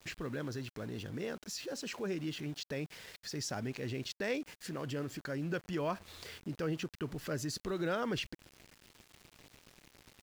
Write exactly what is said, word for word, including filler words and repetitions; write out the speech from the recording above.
os problemas aí de planejamento, essas correrias que a gente tem, vocês sabem que a gente tem, final de ano fica ainda pior, então a gente optou por fazer esse programa,